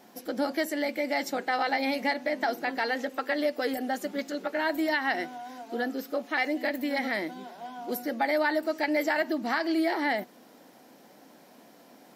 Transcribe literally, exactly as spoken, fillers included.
उसको धोखे से लेके गए, छोटा वाला यही घर पे था, उसका कॉलर जब पकड़ लिया, कोई अंदर से पिस्टल पकड़ा दिया है, तुरंत उसको फायरिंग कर दिए हैं। उससे बड़े वाले को करने जा रहे थे, भाग लिया है।